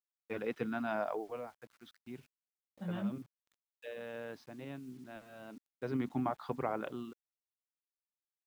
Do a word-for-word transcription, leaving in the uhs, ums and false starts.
لقيت إن أنا أولًا هاحتاج فلوس كتير تمام. تمام، آآ ثانيًا آآ لازم يكون معاك خبرة على الأقل